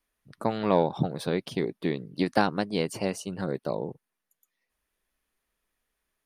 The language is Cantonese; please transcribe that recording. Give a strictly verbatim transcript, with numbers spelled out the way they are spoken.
公路洪水橋段要搭乜嘢車先去到